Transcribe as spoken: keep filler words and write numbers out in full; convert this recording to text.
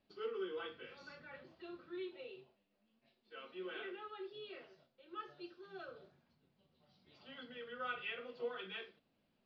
It's literally like this. Oh my god, it was so creepy. So if you There's no one here. They must be closed. Excuse me, we were on Animal Tour and then